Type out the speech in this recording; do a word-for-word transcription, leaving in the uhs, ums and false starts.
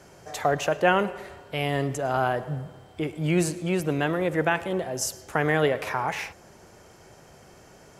hard shutdown and uh, it use, use the memory of your backend as primarily a cache.